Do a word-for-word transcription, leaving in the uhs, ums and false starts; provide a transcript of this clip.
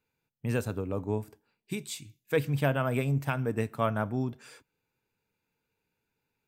میرزا اسدالله گفت هیچی. فکر میکردم اگه این تن بدهکار نبود